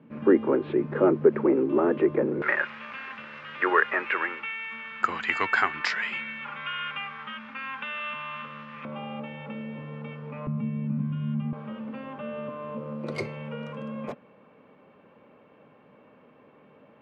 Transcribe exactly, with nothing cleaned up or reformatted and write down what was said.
frequency caught between logic and myth. You were entering Código Country.